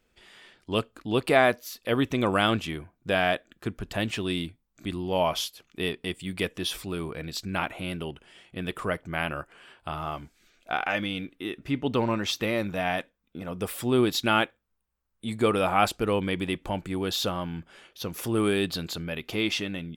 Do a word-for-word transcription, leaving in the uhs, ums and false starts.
Look look at everything around you that could potentially be lost if, if you get this flu and it's not handled in the correct manner. Um, I mean, it, people don't understand that, you know, the flu, it's not, you go to the hospital, maybe they pump you with some some fluids and some medication, and